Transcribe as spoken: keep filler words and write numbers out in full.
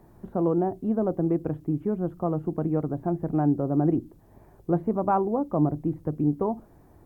Barcelona i de la també prestigiosa Escola Superior de San Fernando de Madrid. La seva vàlua com a artista pintor